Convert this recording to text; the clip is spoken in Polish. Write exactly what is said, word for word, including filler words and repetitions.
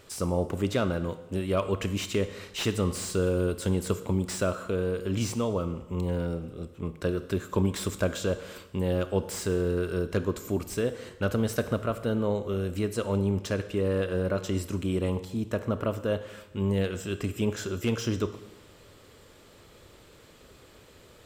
za mało powiedziane. No, ja oczywiście siedząc co nieco w komiksach liznąłem te, tych komiksów także od tego twórcy, natomiast tak naprawdę no, wiedzę o nim czerpię raczej z drugiej ręki i tak naprawdę tych większo- większość do